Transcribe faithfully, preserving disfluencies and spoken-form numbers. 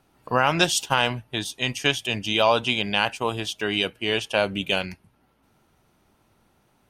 Around this time his interest in geology and natural history appears to have begun.